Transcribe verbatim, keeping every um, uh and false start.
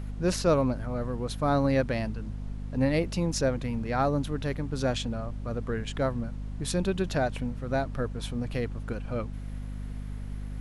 This settlement, however, was finally abandoned, and in eighteen seventeen the islands were taken possession of by the British government, who sent a detachment for that purpose from the Cape of Good Hope.